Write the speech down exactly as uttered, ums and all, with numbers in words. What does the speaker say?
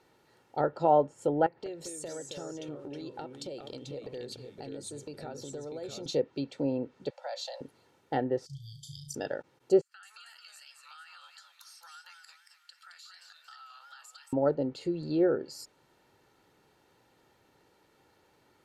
are called selective serotonin reuptake inhibitors, and this is because of the relationship between depression and this neurotransmitter. Dysthymia is a mild chronic depression uh, lasting more than two years.